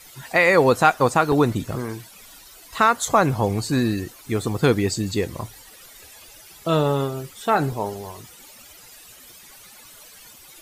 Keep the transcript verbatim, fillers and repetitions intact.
哎、欸、哎，我插我插个问题啊，嗯，他窜红是有什么特别事件吗？呃，窜红哦，